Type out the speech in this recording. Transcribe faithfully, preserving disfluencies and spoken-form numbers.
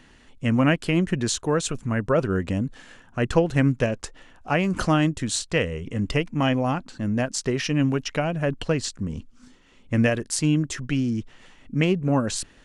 And when I came to discourse with my brother again, I told him that I inclined to stay and take my lot in that station in which God had placed me, and that it seemed to be made more